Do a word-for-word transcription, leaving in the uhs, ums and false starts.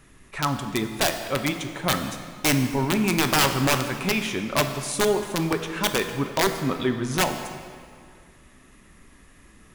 count of the effect of each occurrence in bringing about a modification of the sort from which habit would ultimately result.